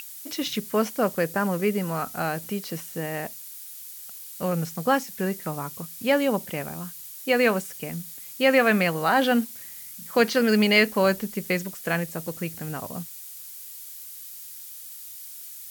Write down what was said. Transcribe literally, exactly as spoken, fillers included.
Najčešći postao koje tamo vidimo a, tiče se, odnosno glasi prilike ovako. Je li ovo prijevara? Je li ovo scam? Je li ovaj mail lažan? Hoće li mi neko oteti Facebook stranica ako kliknem na ovo?